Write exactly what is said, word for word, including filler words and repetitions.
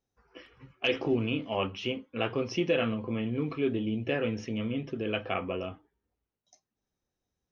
Alcuni, oggi, la considerano come il nucleo dell'intero insegnamento della Kabbalah.